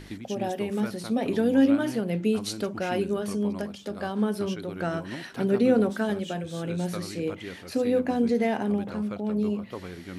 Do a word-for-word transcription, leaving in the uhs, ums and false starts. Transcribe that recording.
来られますし、まあ、いろいろありますよね。ビーチとか、イグアスの滝とか、アマゾンとか、あのリオのカーニバルもありますし、そういう感じであの観光に